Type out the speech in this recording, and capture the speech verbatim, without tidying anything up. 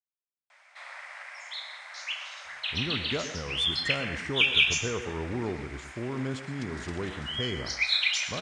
And your gut knows that time is short to prepare for a world that is four missed meals away from chaos.